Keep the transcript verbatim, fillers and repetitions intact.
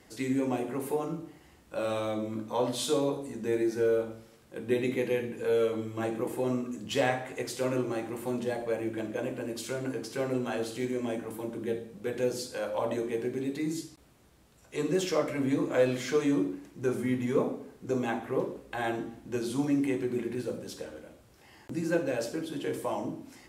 stereo microphone. Um, also there is a, a dedicated uh, microphone jack, external microphone jack, where you can connect an external, external stereo microphone to get better uh, audio capabilities. In this short review, I'll show you the video, the macro and the zooming capabilities of this camera. These are the aspects which I found